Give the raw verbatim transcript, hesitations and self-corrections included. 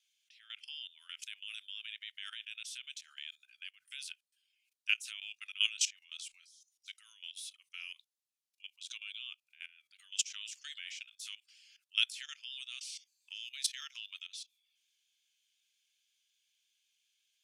here at home, or if they wanted mommy to be buried in a cemetery, and, and they would visit. That's how open and honest she was with the girls about what was going on, and the girls chose cremation, and so Len's here at home with us, always here at home with us.